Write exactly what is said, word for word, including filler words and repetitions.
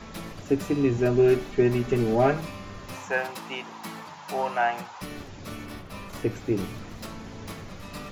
sixteenth December twenty twenty-one, seventeen oh nine sixteen.